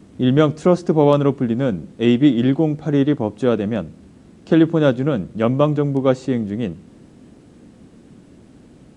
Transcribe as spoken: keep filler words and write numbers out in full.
일명 트러스트 법안으로 불리는 에이비 천팔십일이 법제화되면 캘리포니아주는 연방정부가 시행 중인